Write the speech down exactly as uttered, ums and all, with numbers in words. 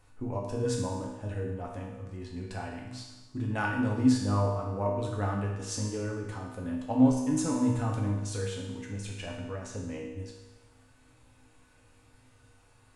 who up to this moment had heard nothing of these new tidings, who did not in the least know on what was grounded the singularly confident, almost insolently confident assertion which Mister Chaffanbrass had made in his